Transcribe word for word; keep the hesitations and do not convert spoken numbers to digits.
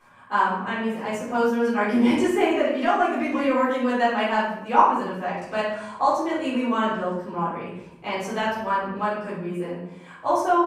Um, I mean, I suppose there's an argument to say that if you don't like the people you're working with, that might have the opposite effect, but ultimately we want to build camaraderie, and so that's one, one good reason. Also,